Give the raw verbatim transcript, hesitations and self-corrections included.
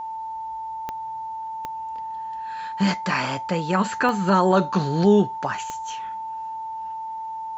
это это я сказала глупость.